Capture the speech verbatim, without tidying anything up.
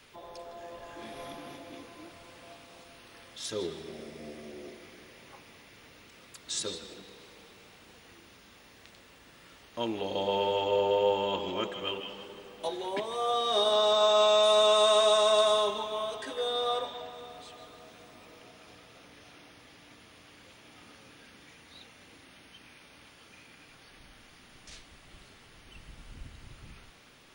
So, so, Allahu Akbar, Allahu Akbar.